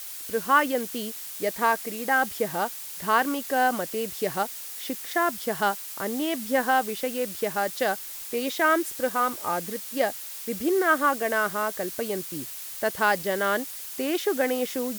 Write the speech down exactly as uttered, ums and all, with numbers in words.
स्पृहायन्ति यथा क्रीडाभ्यः, धार्मिक मतेभ्यः, शिक्षाभ्यः, अन्येभ्यः विषयेभ्यः च तेषां स्पृहाम् आधृत्य विभिन्नाः गणाः कल्पयन्ति, तथा जनान् तेषु गणेषु